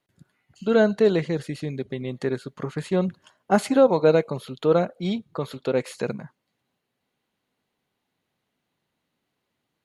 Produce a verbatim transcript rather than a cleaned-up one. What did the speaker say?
Durante el ejercicio independiente de su profesión, ha sido abogada consultora y consultora externa.